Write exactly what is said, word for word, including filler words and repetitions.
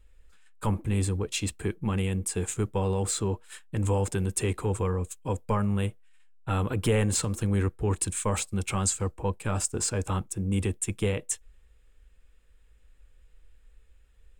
companies in which he's put money into football, also involved in the takeover of, of Burnley. Um, again, something we reported first in the transfer podcast that Southampton needed to get